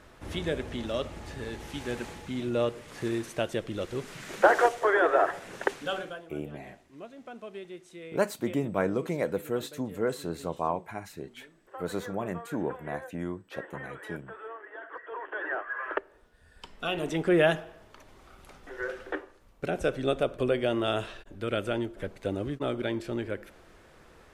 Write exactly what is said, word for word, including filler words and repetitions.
Feeder Pilot, Feeder Pilot, stacja pilotów. Tak odpowiada. Dobry, panie Amen. Może mi pan powiedzieć, Let's begin by looking at the first two verses of our passage, verses one and two of Matthew chapter nineteen. Fajno, dziękuję. Praca pilota polega na doradzaniu kapitanowi na ograniczonych